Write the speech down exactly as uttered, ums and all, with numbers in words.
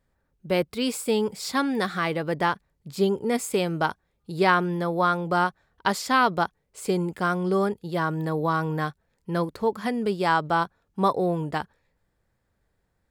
ꯕꯦꯇ꯭ꯔꯤꯁꯤꯡ, ꯁꯝꯅ ꯍꯥꯏꯔꯕꯗ ꯖꯤꯟꯛꯅ ꯁꯦꯝꯕ, ꯌꯥꯝꯅ ꯋꯥꯡꯕ, ꯑꯁꯥꯕ ꯁꯤꯟ ꯀꯥꯡꯂꯣꯟ ꯌꯥꯝꯅ ꯋꯥꯡꯅ ꯅꯧꯊꯣꯛꯍꯟꯕ ꯌꯥꯕ ꯃꯑꯣꯡꯗ